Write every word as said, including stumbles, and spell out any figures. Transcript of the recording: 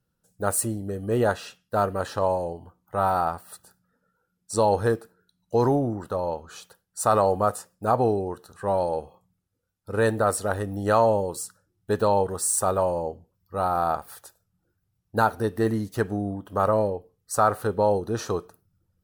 نسیم میش در مشام رفت. زاهد غرور داشت سلامت نبرد راه. رند از ره نیاز به دارالسلام رفت. نقد دلی که بود مرا صرف باده شد.